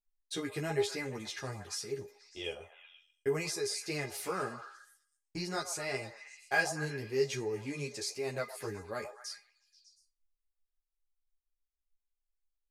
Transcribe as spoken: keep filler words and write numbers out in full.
so we can understand what he's trying to say to us. Yeah. And when he says stand firm, he's not saying, as an individual, you need to stand up for your rights.